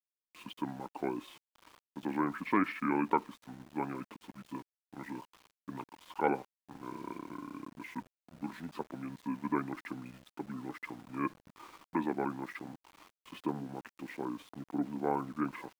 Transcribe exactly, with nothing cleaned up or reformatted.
system macOS. Zdarzają się częściej, ale i tak jestem zdania i to co widzę, że jednak skala, e, znaczy różnica pomiędzy wydajnością i stabilnością, nie, bezawalnością systemu Macintosha jest nieporównywalnie większa.